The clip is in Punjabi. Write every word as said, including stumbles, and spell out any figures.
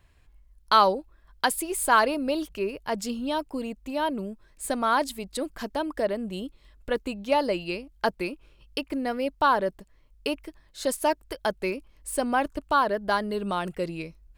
ਆਓ, ਅਸੀਂ ਸਾਰੇ ਮਿਲ ਕੇ ਅਜਿਹੀਆਂ ਕੁਰੀਤੀਆਂ ਨੂੰ ਸਮਾਜ ਵਿੱਚੋਂ ਖ਼ਤਮ ਕਰਨ ਦੀ ਪ੍ਰਤਿੱਗਿਆ ਲਈਏ ਅਤੇ ਇੱਕ ਨਵੇਂ ਭਾਰਤ, ਇੱਕ ਸਸ਼ਕਤ ਅਤੇ ਸਮਰੱਥ ਭਾਰਤ ਦਾ ਨਿਰਮਾਣ ਕਰੀਏ।